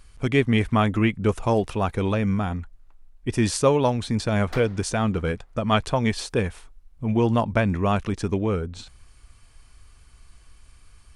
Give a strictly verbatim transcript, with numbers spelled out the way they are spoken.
Forgive me if my Greek doth halt like a lame man. It is so long since I have heard the sound of it, that my tongue is stiff, and will not bend rightly to the words.